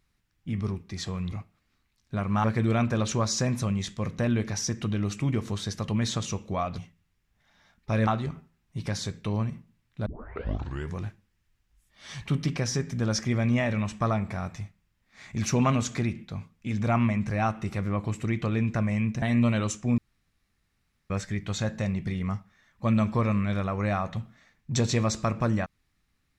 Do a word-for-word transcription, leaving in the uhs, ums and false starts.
I brutti sogni. L'armadio che durante la sua assenza ogni sportello e cassetto dello studio fosse stato messo a soqquadro. Pareva l'armadio, i cassettoni, la orrevole. Tutti i cassetti della scrivania erano spalancati. Il suo manoscritto, il dramma in tre atti che aveva costruito lentamente, traendone lo spunto che aveva scritto sette anni prima, quando ancora non era laureato, giaceva sparpagliato